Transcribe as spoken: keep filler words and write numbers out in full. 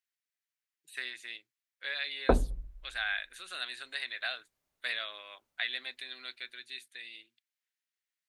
Sí, sí. Eh, ahí es, o sea, esos también son degenerados, pero ahí le meten uno que otro chiste y,